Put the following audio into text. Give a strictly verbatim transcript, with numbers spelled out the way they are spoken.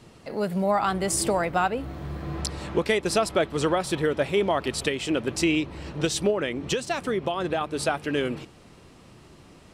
With more on this story, Bobby. Well, Kate, the suspect was arrested here at the Haymarket station of the T this morning, just after he bonded out this afternoon.